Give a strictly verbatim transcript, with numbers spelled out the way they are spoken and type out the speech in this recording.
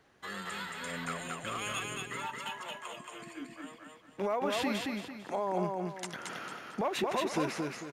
Why was she? Um, why was she post this?